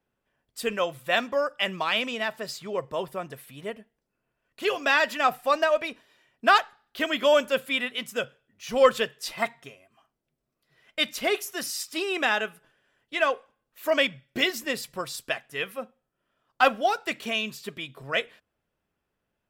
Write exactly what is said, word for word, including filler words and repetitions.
to November and Miami and F S U are both undefeated? Can you imagine how fun that would be? Not can we go undefeated into the Georgia Tech game. It takes the steam out of, you know, from a business perspective. I want the Canes to be great.